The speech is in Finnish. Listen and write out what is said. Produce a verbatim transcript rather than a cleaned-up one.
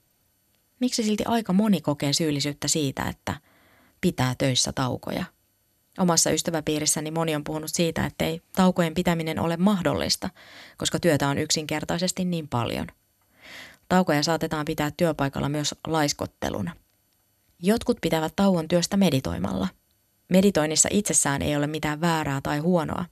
Miksi silti aika moni kokee syyllisyyttä siitä, että pitää töissä taukoja? Omassa ystäväpiirissäni moni on puhunut siitä, että ei taukojen pitäminen ole mahdollista, koska työtä on yksinkertaisesti niin paljon. Taukoja saatetaan pitää työpaikalla myös laiskotteluna. Jotkut pitävät tauon työstä meditoimalla. Meditoinnissa itsessään ei ole mitään väärää tai huonoa.